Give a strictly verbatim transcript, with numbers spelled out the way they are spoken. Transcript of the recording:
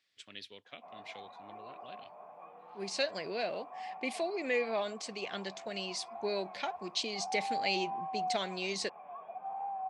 twenties World Cup. I'm sure we'll come on to that later. We certainly will. Before we move on to the under twenties World Cup, which is definitely big time news